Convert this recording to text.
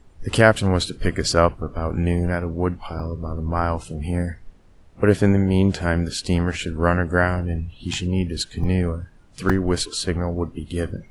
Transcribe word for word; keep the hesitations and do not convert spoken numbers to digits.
The captain was to pick us up about noon at a woodpile about a mile from here, but if in the meantime the steamer should run aground and he should need his canoe, a three-whistle signal would be given.